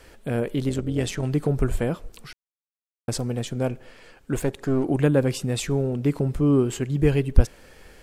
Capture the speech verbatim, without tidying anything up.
euh, et les obligations dès qu'on peut le faire. L'Assemblée nationale, le fait qu'au-delà de la vaccination, dès qu'on peut se libérer du pass